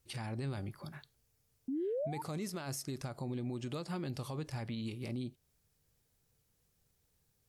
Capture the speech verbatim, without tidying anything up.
کرده و میکنن. مکانیزم اصلی تکامل موجودات هم انتخاب طبیعیه، یعنی